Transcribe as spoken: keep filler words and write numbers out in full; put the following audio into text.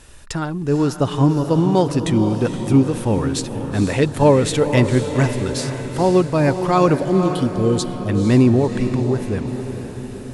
Time there was the hum of a multitude through the forest, and the head forester entered breathless, followed by a crowd of underkeepers and many more people with them.